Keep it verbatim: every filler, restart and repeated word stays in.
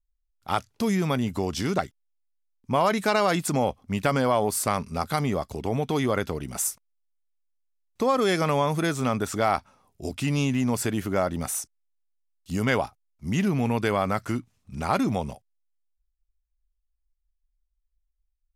あっという間にごじゅう代。周りからはいつも見た目はおっさん、中身は子供と言われております。とある映画のワンフレーズなんですが、お気に入りのセリフがあります。夢は見るものではなくなるもの。